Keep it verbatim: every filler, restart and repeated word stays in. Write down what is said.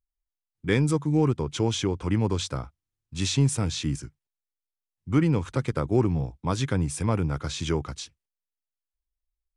連続ゴールと調子を取り戻した自信さんシーズ。ブリのにけたゴールも間近に迫る中市場価値。